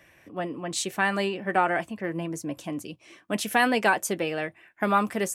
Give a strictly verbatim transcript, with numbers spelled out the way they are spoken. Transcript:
When when she finally, her daughter, I think her name is Mackenzie, when she finally got to Baylor, her mom could have